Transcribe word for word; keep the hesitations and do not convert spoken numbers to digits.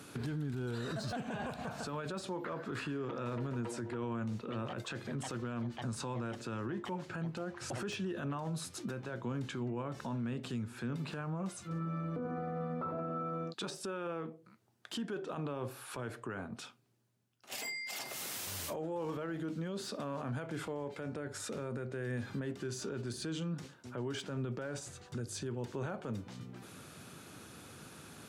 Give me the... So I just woke up a few uh, minutes ago and uh, I checked Instagram and saw that uh, Ricoh Pentax officially announced that they're going to work on making film cameras. Just uh, keep it under five grand. Overall, very good news. Uh, I'm happy for Pentax uh, that they made this uh, decision. I wish them the best. Let's see what will happen.